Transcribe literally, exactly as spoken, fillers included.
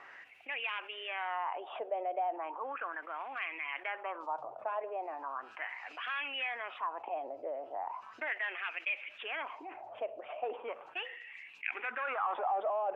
Nou ja, wie uh, ik ben daar mijn huis aan de gang en uh, daar ben we wat op verwinnen en aan het uh, behangen en zo wat heen. Dus, uh, dus dan hebben we dit vertellen. Ja, zeg maar. Ja, maar dat doe je als, als ouder.